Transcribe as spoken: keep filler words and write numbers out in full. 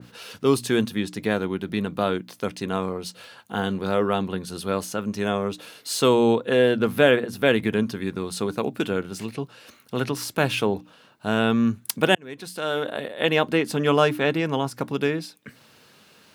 Those two interviews together would have been about thirteen hours, and with our ramblings as well, seventeen hours. So uh, they're very, it's a very good interview though. So we thought we'll put it out as a little, a little special. Um, but anyway, just uh, any updates on your life, Eddie, in the last couple of days?